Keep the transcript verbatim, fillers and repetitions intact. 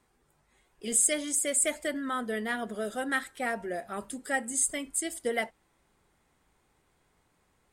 Il s'agissait certainement d'un arbre remarquable, en tout cas distinctif de la